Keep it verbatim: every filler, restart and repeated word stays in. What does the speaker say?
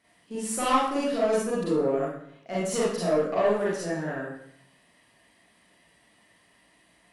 He softly closed the door and tiptoed over to her.